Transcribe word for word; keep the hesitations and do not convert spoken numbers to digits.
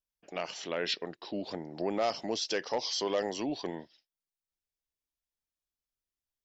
Nach Fleisch und Kuchen, wonach muss der Koch so lang suchen?